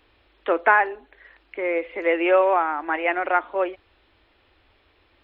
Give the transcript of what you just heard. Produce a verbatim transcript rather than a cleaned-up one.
total que se le dio a Mariano Rajoy